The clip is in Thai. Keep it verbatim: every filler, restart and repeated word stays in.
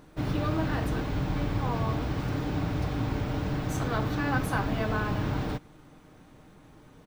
คิดว่ามันอาจจะไม่พอสำหรับค่ารักษาพยาบาลนะคะ